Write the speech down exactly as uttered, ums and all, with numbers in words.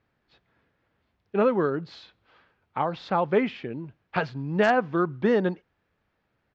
In other words, our salvation has never been an